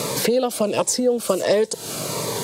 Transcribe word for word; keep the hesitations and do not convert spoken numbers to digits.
Fehler von Erziehung von Eltern